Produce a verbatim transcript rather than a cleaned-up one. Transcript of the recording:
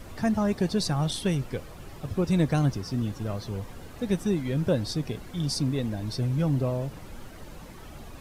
看到一个就想要睡一个。啊、不过听了刚刚的解释，你也知道说这个字原本是给异性恋男生用的哦。